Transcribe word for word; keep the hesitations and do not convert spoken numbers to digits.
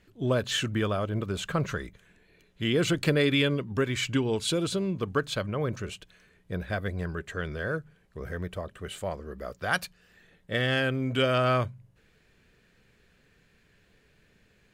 Letts should be allowed into this country. He is a Canadian-British dual citizen. The Brits have no interest in having him return there. You'll hear me talk to his father about that. And uh,